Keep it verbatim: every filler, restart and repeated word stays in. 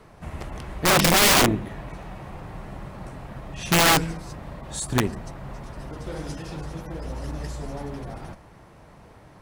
engineering shear strength.